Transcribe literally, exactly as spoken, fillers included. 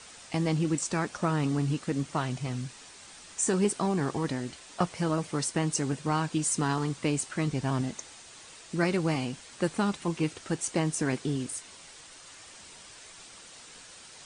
and then he would start crying when he couldn't find him. So his owner ordered a pillow for Spencer with Rocky's smiling face printed on it. Right away, the thoughtful gift put Spencer at ease.